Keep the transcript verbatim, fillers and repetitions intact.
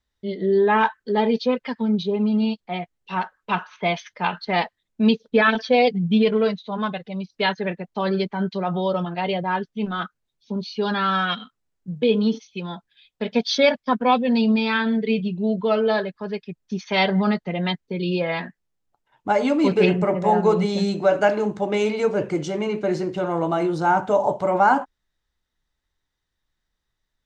La, la ricerca con Gemini è pa- pazzesca, cioè mi spiace dirlo, insomma, perché mi spiace perché toglie tanto lavoro magari ad altri, ma funziona benissimo, perché cerca proprio nei meandri di Google le cose che ti servono e te le mette lì, è Ma io mi pre- potente propongo veramente. di guardarli un po' meglio perché Gemini, per esempio, non l'ho mai usato. Ho provato